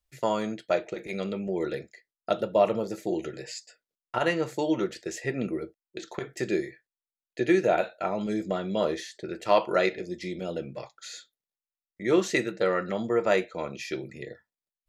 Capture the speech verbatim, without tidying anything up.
found by clicking on the More link at the bottom of the folder list. Adding a folder to this hidden group is quick to do. To do that, I'll move my mouse to the top right of the Gmail inbox. You'll see that there are a number of icons shown here.